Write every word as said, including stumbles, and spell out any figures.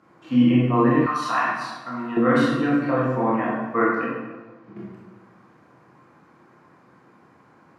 Key in Political Science from University of California, Berkeley.